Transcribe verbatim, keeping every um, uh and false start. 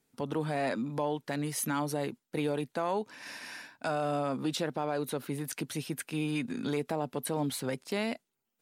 Po druhé, bol tenis naozaj prioritou. Vyčerpávajúco fyzicky, psychicky lietala po celom svete